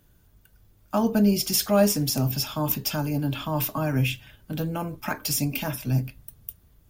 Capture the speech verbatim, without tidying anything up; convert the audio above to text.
Albanese describes himself as half Italian and half Irish and a non-practising Catholic.